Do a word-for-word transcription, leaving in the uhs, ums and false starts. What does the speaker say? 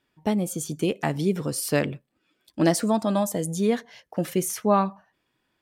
pas nécessité à vivre seul. On a souvent tendance à se dire qu'on fait soit